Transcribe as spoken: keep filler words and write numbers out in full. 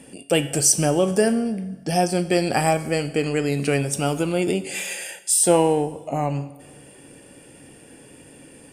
like the smell of them hasn't been, I haven't been really enjoying the smell of them lately. So, um,